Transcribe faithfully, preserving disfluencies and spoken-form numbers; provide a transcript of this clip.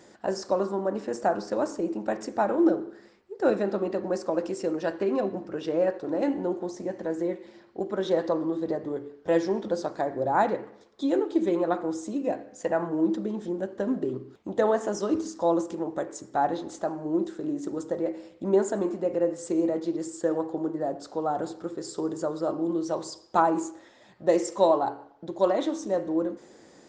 as escolas vão manifestar o seu aceito em participar ou não. Então, eventualmente, alguma escola que esse ano já tenha algum projeto, né, não consiga trazer o projeto aluno vereador para junto da sua carga horária, que ano que vem ela consiga, será muito bem-vinda também. Então, essas oito escolas que vão participar, a gente está muito feliz. Eu gostaria imensamente de agradecer à direção, à comunidade escolar, aos professores, aos alunos, aos pais da escola do Colégio Auxiliadora.